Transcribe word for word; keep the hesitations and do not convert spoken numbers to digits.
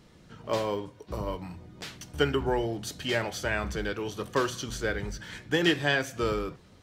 of um, Fender Rhodes piano sounds in it. Those are the first two settings. Then it has the